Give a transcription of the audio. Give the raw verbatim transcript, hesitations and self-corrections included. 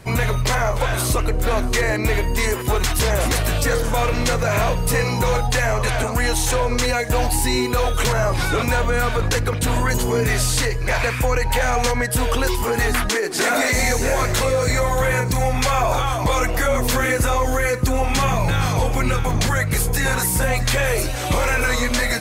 Nigga pound, fuck a sucker duck, yeah, nigga did for the town. Mister just bought another house, ten door down, just to reassure me I don't see no clown. You'll never ever think I'm too rich for this shit. Got that forty cal on me, two clips for this bitch. You get hit one club, you done ran through them all. Bought a girlfriends, I done ran through them all. Open up a brick, it's still the same cane. Hundred of you niggas